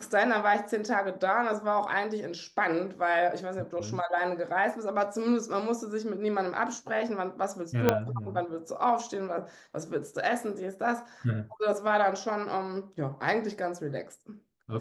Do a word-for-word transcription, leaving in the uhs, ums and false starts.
sein, da war ich zehn Tage da und das war auch eigentlich entspannt, weil ich weiß nicht, ob du auch schon Mhm. mal alleine gereist bist, aber zumindest man musste sich mit niemandem absprechen, wann, was willst du Ja, machen, ja. wann willst du aufstehen, was, was willst du essen, dies, das. Ja. Also das war dann schon, ähm, ja, eigentlich ganz relaxed.